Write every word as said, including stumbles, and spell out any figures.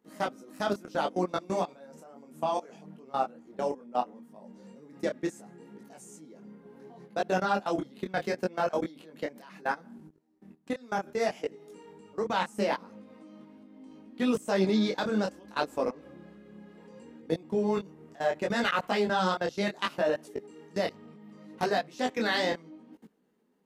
الخبز، الخبز رجع بقول ممنوع مثلا من فوق يحطوا نار، يدوروا النار من فوق، لأنه بتيبسها بتقسيها. بدها نار قوية، كل ما كانت النار قوية كل ما كانت أحلى. كل ما ارتاحت ربع ساعة كل صينية قبل ما تفوت على الفرن بنكون آه كمان عطيناها مجال أحلى لتفت. ليه؟ هلا بشكل عام